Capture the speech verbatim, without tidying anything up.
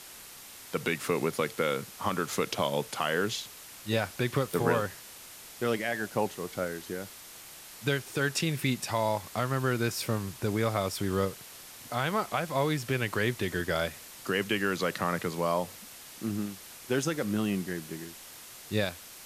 the Bigfoot with like the hundred foot tall tires. Yeah, Bigfoot the four. Red. They're like agricultural tires, yeah. They're thirteen feet tall. I remember this from the Wheelhouse we wrote. I'm a, I've always been a Gravedigger guy. Gravedigger is iconic as well. Mm-hmm. There's like a million Gravediggers. Yeah.